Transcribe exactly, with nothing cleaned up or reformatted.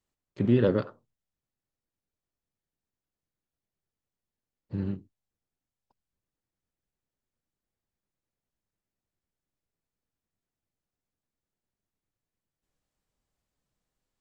كبيرة بقى. مم.